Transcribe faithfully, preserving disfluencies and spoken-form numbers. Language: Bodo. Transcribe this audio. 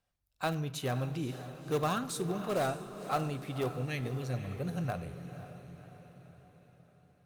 आं मिथियामोन दि गोबां सुबुंफोरा आंनि भिडिअ'खौ नायनो मोजां मोनगोन होननानै।